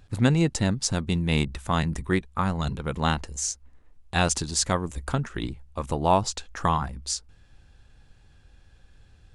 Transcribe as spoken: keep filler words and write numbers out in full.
As many attempts have been made to find the great island of Atlantis as to discover the country of the lost tribes.